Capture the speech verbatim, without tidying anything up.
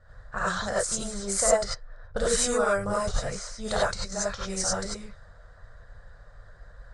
Ah, that's easily said, but if you were in my place, you'd act exactly as I do.